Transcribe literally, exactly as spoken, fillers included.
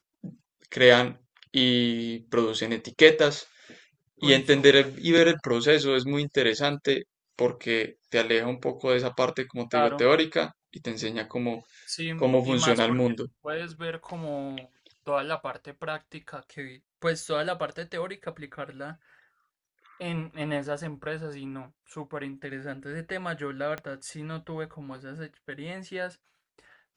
crean y producen etiquetas. Y entender el- y ver el proceso es muy interesante porque te aleja un poco de esa parte, como te digo, Claro. teórica y te enseña cómo, Sí, cómo y más funciona el porque mundo. tú puedes ver como toda la parte práctica que, pues toda la parte teórica, aplicarla en, en esas empresas y no, súper interesante ese tema. Yo la verdad sí no tuve como esas experiencias,